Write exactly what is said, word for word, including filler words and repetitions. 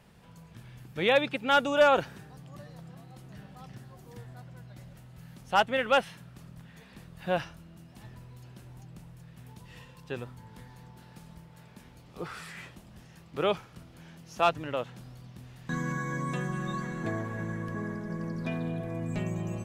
भैया अभी कितना दूर है? और सात मिनट बस। हाँ। चलो ब्रो, सात मिनट और।